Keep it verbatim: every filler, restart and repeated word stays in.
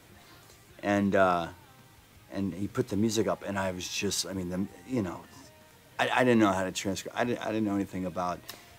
And uh, and he put the music up, and I was just, I mean, the, you know, I, I didn't know how to transcribe. I didn't, I didn't know anything about